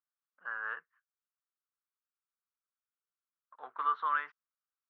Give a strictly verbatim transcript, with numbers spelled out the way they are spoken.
Evet. Okula sonra